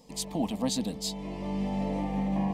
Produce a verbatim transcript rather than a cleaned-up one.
its port of residence.